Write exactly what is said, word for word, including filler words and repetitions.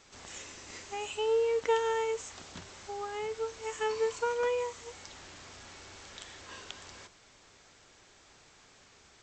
I hate you guys. Why do I have this on my head?